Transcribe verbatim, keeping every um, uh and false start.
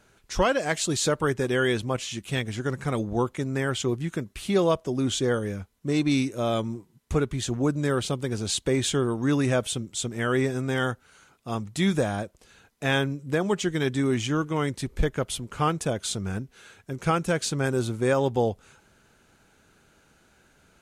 try to actually separate that area as much as you can because you're going to kind of work in there. So if you can peel up the loose area, maybe um, put a piece of wood in there or something as a spacer to really have some, some area in there, um, do that. And then what you're going to do is you're going to pick up some contact cement, and contact cement is available